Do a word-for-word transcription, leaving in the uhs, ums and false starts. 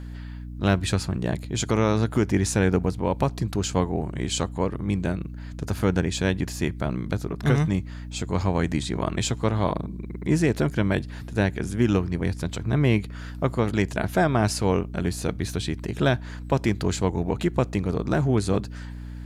Legalábbis azt mondják. És akkor az a kültéri szelélydobozba a pattintós vagó, és akkor minden, tehát a földeléssel együtt szépen be tudod kötni, uh-huh. és akkor Hawaii dizsi van. És akkor ha izé tönkre megy, tehát elkezd villogni, vagy egyszerűen csak nem ég, akkor létrán felmászol, először biztosíték le, pattintós vagóból kipattingatod, lehúzod,